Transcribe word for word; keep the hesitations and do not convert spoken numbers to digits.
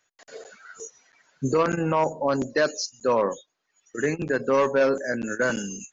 Don't knock on death's door, ring the doorbell and run.